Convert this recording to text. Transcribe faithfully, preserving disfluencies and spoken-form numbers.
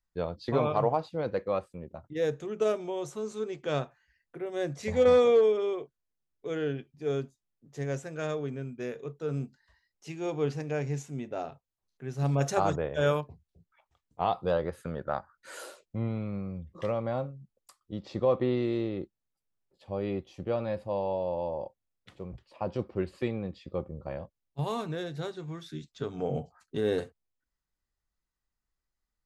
죠. 지금 바로 아, 하시면 될 것 같습니다. 예, 둘 다 뭐 선수니까 그러면 직업을 저 제가 생각하고 있는데 어떤 직업을 생각했습니다. 그래서 한번 아, 네. 맞춰보실까요? 아, 네, 알겠습니다. 음, 그러면 이 직업이 저희 주변에서 좀 자주 볼 수 있는 직업인가요? 아, 네, 자주 볼 수 있죠. 뭐, 예,